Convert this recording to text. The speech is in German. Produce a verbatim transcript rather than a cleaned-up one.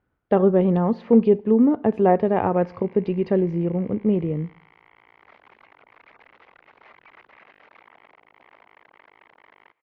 Darüber hinaus fungiert Blume als Leiter der Arbeitsgruppe Digitalisierung und Medien.